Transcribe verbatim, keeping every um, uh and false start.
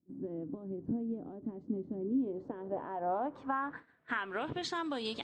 واحدهای آتش نشانی شهر عراق و همراه بشم با یک